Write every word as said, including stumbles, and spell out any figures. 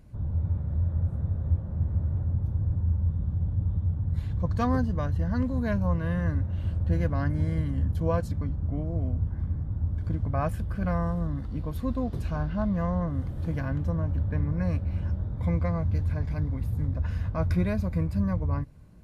걱정하지 마세요. 한국에서는 되게 많이 좋아지고 있고, 그리고 마스크랑 이거 소독 잘 하면 되게 안전하기 때문에 건강하게 잘 다니고 있습니다. 아, 그래서 괜찮냐고 많이